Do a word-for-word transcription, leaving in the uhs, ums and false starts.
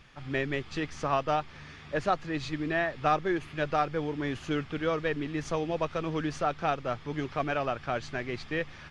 Mehmetçik sahada Esad rejimine darbe üstüne darbe vurmayı sürdürüyor ve Milli Savunma Bakanı Hulusi Akar da bugün kameralar karşısına geçti.